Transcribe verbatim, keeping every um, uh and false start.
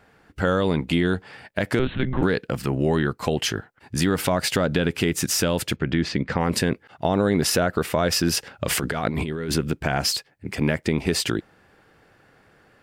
Apparel and gear echoes the grit of the warrior culture. Zero Foxtrot dedicates itself to producing content, honoring the sacrifices of forgotten heroes of the past, and connecting history